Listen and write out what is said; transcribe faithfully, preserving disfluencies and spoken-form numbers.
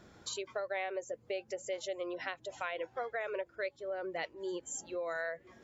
She program is a big decision, and you have to find a program and a curriculum that meets your